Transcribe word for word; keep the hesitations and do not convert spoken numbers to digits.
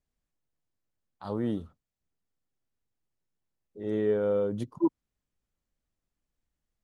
Ah oui. Et euh, du coup,